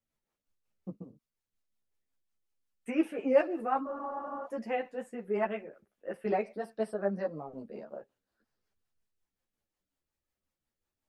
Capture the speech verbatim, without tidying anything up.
Sie für irgendwann hätte, sie wäre, vielleicht wäre es besser, wenn sie ein Mann wäre.